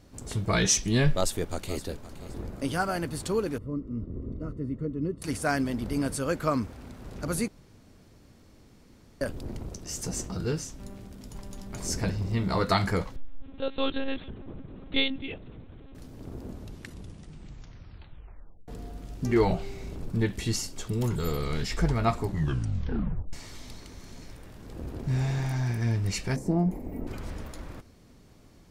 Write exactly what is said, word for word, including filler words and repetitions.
Zum Beispiel. Was für Pakete? Ich habe eine Pistole gefunden. Dachte, sie könnte nützlich sein, wenn die Dinger zurückkommen. Aber sie... Ist das alles? Das kann ich nicht nehmen, aber danke. Das sollte helfen. Gehen wir. Jo. Eine Pistole. Ich könnte mal nachgucken. Äh, nicht besser.